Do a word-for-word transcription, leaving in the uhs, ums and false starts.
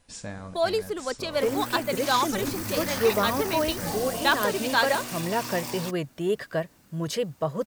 పోలీసులు వచ్చే వరకు అతనికి ఆపరేషన్ చేయడానికి అర్థమేంటి? డాక్టర్వి కాదా? हमला करते हुए देखकर मुझे बहुत